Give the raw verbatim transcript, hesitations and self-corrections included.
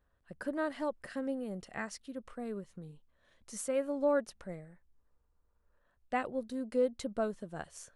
I could not help coming in to ask you to pray with me, to say the Lord's Prayer. That will do good to both of us.